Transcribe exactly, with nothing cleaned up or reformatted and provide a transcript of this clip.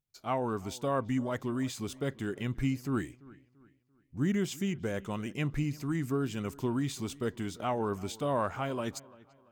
Hour of the Star B. Y. Clarice Lispector M P three. Readers' feedback on the M P three version of Clarice Lispector's Hour of the Star highlights